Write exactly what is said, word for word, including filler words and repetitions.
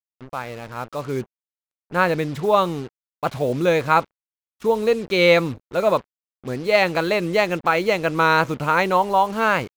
ไปนะครับก็คือน่าจะเป็นช่วงประถมเลยครับช่วงเล่นเกมแล้วก็แบบเหมือนแย่งกันเล่นแย่งกันไปแย่งกันมาสุดท้ายน้องร้องไห้